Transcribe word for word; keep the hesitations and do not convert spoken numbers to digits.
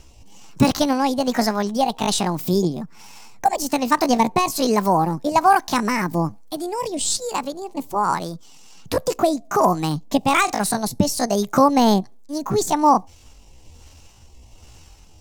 perché non ho idea di cosa vuol dire crescere un figlio. Come gestire il fatto di aver perso il lavoro, il lavoro che amavo, e di non riuscire a venirne fuori. Tutti quei come, che peraltro sono spesso dei come in cui siamo